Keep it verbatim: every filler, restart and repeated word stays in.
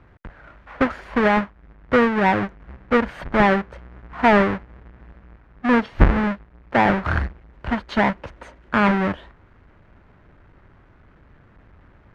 wthio, deiau, wrthblaid, how, neithni, dewch, project, aur.